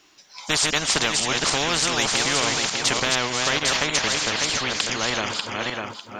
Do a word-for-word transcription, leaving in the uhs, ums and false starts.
This incident would cause the Cure to bear great hatred for three years later.